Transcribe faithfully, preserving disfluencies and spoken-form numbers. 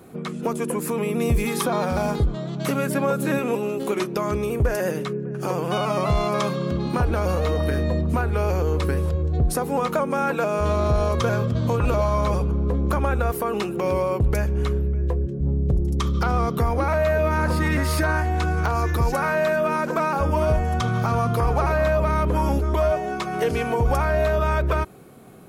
Want you to fún mi ní visa. Ibi tí mo ti mú kò lè tán níbẹ̀. Má lọ bẹ̀, má lọ bẹ̀. Sọ fún wọn kó má lọ bẹ̀. Ó lọ, kó má lọ fọ́rùn gbọ́ bẹ̀. Àwọn kan wáyé wá ṣiṣẹ́. Àwọn kan wáyé wá gbàwó. Àwọn kan wáyé wá mú gbó. Èmi mo wáyé wá gbà.